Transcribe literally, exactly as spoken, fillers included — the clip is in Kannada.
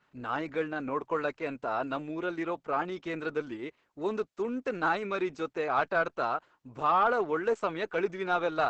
ನಾಯಿಗಳ್ನ ನೋಡ್ಕೊಳ್ಳಕ್ಕೆ ಅಂತ ನಮ್ಮೂರಲ್ಲಿರೋ ಪ್ರಾಣಿ ಕೇಂದ್ರದಲ್ಲಿ ಒಂದು ತುಂಟ್ ನಾಯಿ ಮರಿ ಜೊತೆ ಆಟ ಆಡ್ತಾ ಭಾಳ ಒಳ್ಳೆ ಸಮಯ ಕಳೆದ್ವಿ ನಾವೆಲ್ಲ.